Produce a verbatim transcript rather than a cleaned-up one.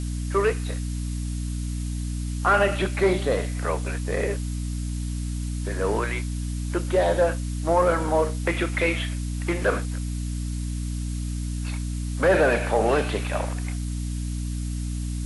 to riches. Uneducated progressive slowly to gather more and more education in the middle. Whether political